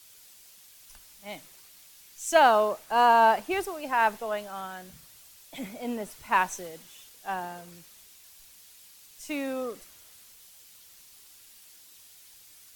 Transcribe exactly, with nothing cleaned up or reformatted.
Okay. So uh, here's what we have going on in this passage. Um, to